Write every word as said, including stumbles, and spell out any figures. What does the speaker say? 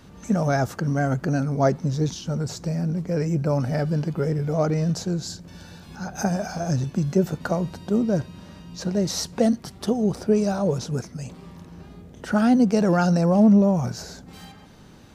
You know, African-American and white musicians on the stand together, you don't have integrated audiences. I, I, it'd be difficult to do that. So they spent two or three hours with me trying to get around their own laws.